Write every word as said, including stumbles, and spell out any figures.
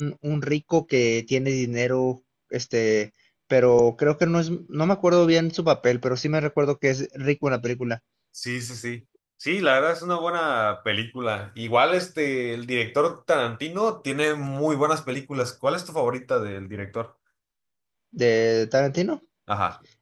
un rico que tiene dinero, este, pero creo que no es, no me acuerdo bien su papel, pero sí me recuerdo que es rico en la película. Sí, sí, sí. Sí, la verdad es una buena película. Igual este, el director Tarantino tiene muy buenas películas. ¿Cuál es tu favorita del director? ¿De Tarantino? Ajá.